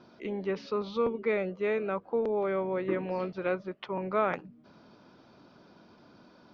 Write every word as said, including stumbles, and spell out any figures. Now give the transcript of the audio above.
ingeso z'ubwenge nakuyoboye mu nzira zitunganye